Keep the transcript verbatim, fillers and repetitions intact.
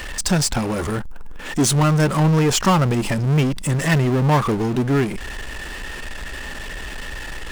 This test, however, is one that only astronomy can meet in any remarkable degree.